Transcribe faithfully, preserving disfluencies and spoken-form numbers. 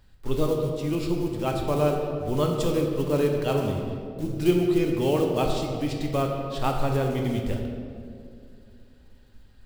প্রধানত চিরসবুজ গাছপালার বনাঞ্চলের প্রকারের কারণে কুদ্রেমুখের গড় বার্ষিক বৃষ্টিপাত সাত হাজার মিলিমিটার।